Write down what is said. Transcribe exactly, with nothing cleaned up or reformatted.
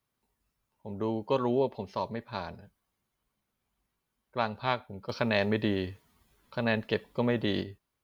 ผมดูก็รู้ว่าผมสอบไม่ผ่านกลางภาคผมก็คะแนนไม่ดีคะแนนเก็บก็ไม่ดี